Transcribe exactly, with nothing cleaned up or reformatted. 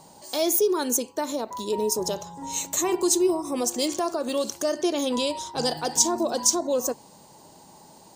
ऐसी मानसिकता है आपकी, ये नहीं सोचा था। खैर कुछ भी हो, हम अश्लीलता का विरोध करते रहेंगे। अगर अच्छा को अच्छा बोल सकते